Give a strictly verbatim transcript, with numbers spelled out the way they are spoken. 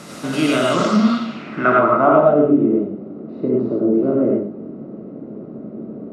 Aquí la norma la guardava del dia, sense gosar bé.